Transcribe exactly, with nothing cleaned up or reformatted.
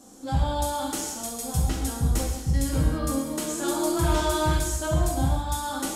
Lost, so long, don't know what to do. So lost, so long.